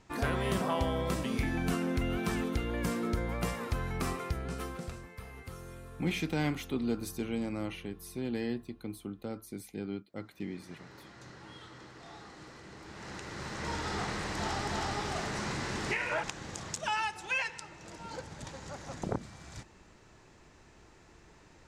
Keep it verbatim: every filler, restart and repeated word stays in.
coming home to you. Мы считаем, что для достижения нашей цели эти консультации следует активизировать.